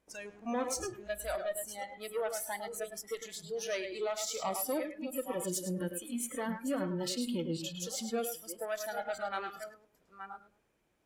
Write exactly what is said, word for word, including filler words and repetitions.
pomocy. Fundacja obecnie nie była w stanie zabezpieczyć dużej ilości osób. Wiceprezes Fundacji Iskra, Joanna Sienkiewicz. Przedsiębiorstwo społeczne na pewno nam